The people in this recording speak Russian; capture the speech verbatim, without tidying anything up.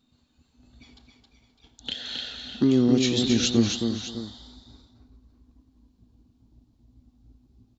Не очень смешно.